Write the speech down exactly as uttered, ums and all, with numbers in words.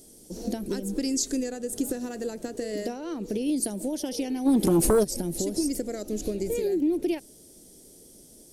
Da. Ați prins și când era deschisă hala de lactate? Da, am prins, am fost și așa înăuntru, am fost, am fost. Și cum vi se păreau atunci condițiile? Nu prea.